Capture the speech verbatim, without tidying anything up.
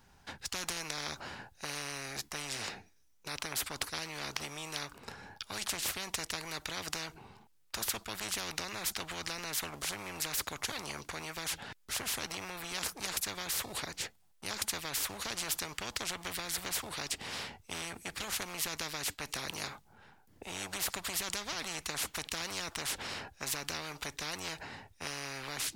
Wtedy na, w tej, na tym spotkaniu Adlimina Ojciec Święty tak naprawdę to, co powiedział do nas, to było dla nas olbrzymim zaskoczeniem, ponieważ przyszedł i mówi, ja, ja chcę was słuchać. Ja chcę was słuchać, jestem po to, żeby was wysłuchać. I, i proszę mi zadawać pytania. I biskupi zadawali też pytania, też zadałem pytanie e, właśnie